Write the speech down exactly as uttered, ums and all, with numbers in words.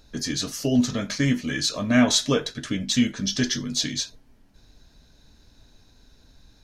It is of Thornton and Cleveleys are now split between two constituencies.